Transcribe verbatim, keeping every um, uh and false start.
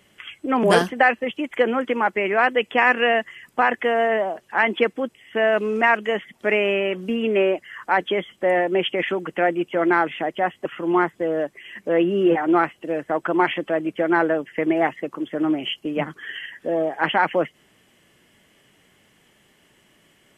Nu mulți, da. Dar să știți că în ultima perioadă chiar parcă a început să meargă spre bine acest meșteșug tradițional și această frumoasă ie a noastră sau cămașă tradițională femeiască, cum se numește ea. Așa a fost.